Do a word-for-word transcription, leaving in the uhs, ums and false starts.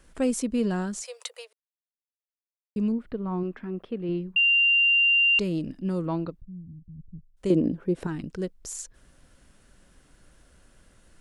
Fray Sibylla seemed to be. He moved along tranquilly. Jane no longer thin, refined lips.